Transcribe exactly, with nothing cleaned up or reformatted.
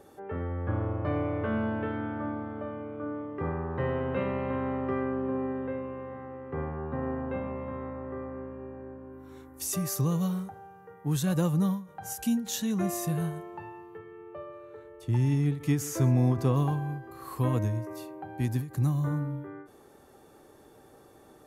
Всі слова уже давно скінчилися, тільки смуток ходить під вікном.